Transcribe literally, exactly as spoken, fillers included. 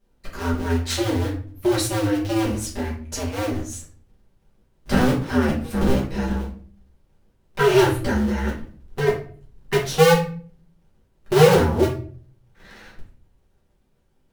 Comrade Chin forced our gaze back to his. Don't hide from me, Petal. I have done that, but I can't, you know.